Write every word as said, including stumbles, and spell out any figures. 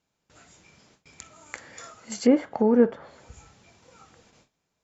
здесь курят